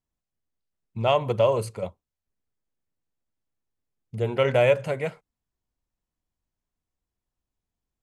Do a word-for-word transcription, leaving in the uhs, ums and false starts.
नाम बताओ उसका। जनरल डायर था क्या?